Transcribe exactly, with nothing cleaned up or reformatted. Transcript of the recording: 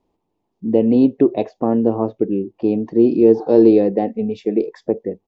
The need to expand the hospital came three years earlier than initially expected.